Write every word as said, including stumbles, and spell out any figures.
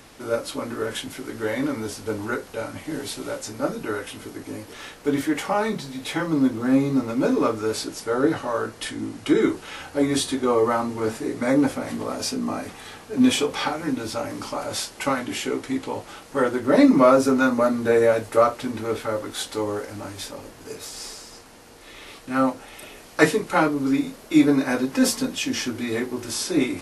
That's one direction for the grain, and this has been ripped down here, so that's another direction for the grain. But if you're trying to determine the grain in the middle of this, it's very hard to do. I used to go around with a magnifying glass in my initial pattern design class trying to show people where the grain was, and then one day I dropped into a fabric store and I saw this. Now, I think probably even at a distance you should be able to see